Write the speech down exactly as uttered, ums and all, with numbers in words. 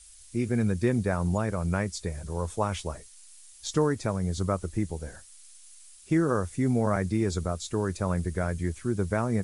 even in the dimmed down light on nightstand or a flashlight. Storytelling is about the people there. Here are a few more ideas about storytelling to guide you through the valiant